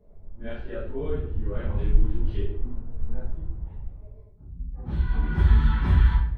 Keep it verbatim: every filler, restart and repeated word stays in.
Merci à toi et puis ouais, rendez-vous au quai. Merci.